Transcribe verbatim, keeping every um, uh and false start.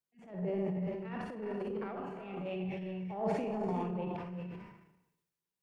have been absolutely outstanding all season long. They